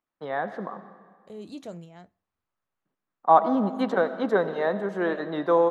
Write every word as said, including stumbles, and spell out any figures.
年是吗？呃，一整年。哦，一一整一整年就是你都